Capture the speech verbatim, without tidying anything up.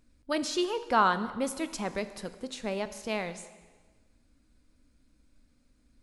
When she had gone, Mister Tebrick took the tray upstairs.